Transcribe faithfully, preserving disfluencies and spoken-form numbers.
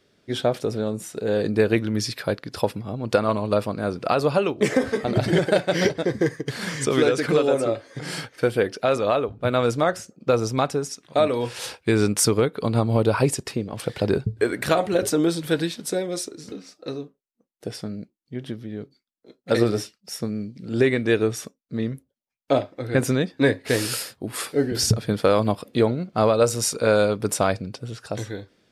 geschafft, dass wir uns äh, in der Regelmäßigkeit getroffen haben und dann auch noch live on air sind. Also hallo. So wie das Corona. Perfekt. Also hallo. Mein Name ist Max, das ist Mathis. Hallo. Wir sind zurück und haben heute heiße Themen auf der Platte. Äh, Grabplätze müssen verdichtet sein. Was ist das? Also das ist so ein YouTube-Video. Also das ist so ein legendäres Meme. Ah, okay. Kennst du nicht? Nee, kenn ich nicht. Uff, okay. Du bist auf jeden Fall auch noch jung, aber das ist äh, bezeichnend. Das ist krass. Okay.